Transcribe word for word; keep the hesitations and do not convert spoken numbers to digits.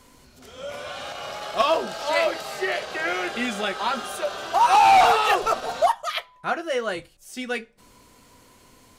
Oh shit! Oh shit, dude! He's like, I'm so. Oh! How do they like see like?